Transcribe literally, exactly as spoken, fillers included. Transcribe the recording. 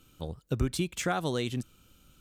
A boutique travel agency